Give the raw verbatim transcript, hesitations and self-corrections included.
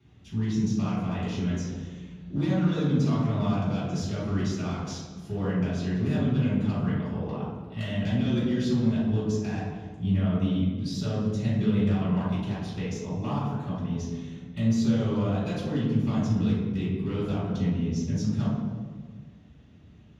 recent Spotify issuance. We haven't really been talking a lot about discovery stocks for investors. We haven't been uncovering a whole lot. And I know that you're someone that looks at, you know, the sub ten billion dollars market cap space a lot for companies. And so uh, that's where you can find some really big growth opportunities and some com-